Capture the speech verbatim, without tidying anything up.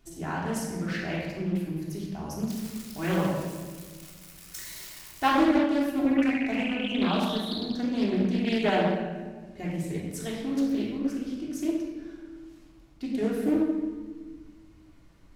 des Jahres übersteigt hundertfünfzigtausend Euro. Darüber dürfen Darüber hinaus dürfen Unternehmen, die weder per Gesetz rechnungslegungspflichtig sind, die dürfen